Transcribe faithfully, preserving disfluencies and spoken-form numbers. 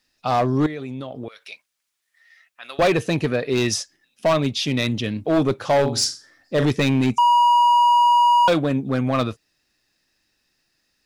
are really not working. And the way to think of it is finely tuned engine, all the cogs, everything needs when when one of the